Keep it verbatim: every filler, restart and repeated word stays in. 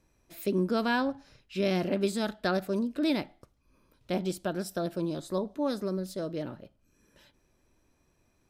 Fingoval, že je revizor telefonních linek. Tehdy spadl z telefonního sloupu a zlomil si obě nohy.